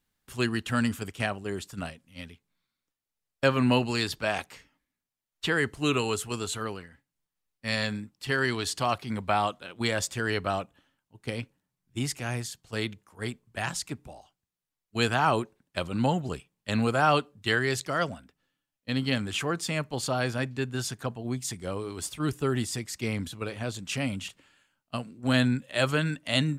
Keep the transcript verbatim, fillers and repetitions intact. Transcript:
hopefully returning for the Cavaliers tonight, Andy. Evan Mobley is back. Terry Pluto was with us earlier, and Terry was talking about, we asked Terry about, okay, these guys played great basketball without Evan Mobley and without Darius Garland. And again, the short sample size, I did this a couple weeks ago. It was through thirty-six games, but it hasn't changed. Uh, when Evan and